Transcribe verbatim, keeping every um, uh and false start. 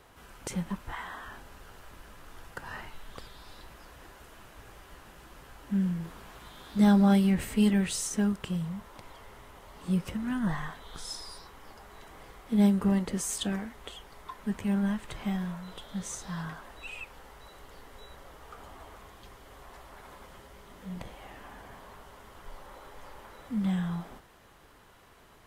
to the back. Good. Hmm. Now while your feet are soaking, you can relax. And I'm going to start with your left hand massage. There. Now,